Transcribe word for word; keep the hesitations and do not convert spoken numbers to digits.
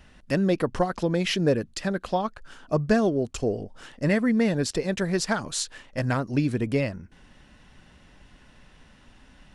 Then make a proclamation that at ten o'clock a bell will toll, and every man is to enter his house and not leave it again.